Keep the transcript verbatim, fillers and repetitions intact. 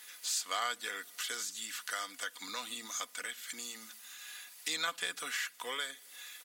sváděl k přezdívkám tak mnohým a trefným, i na této škole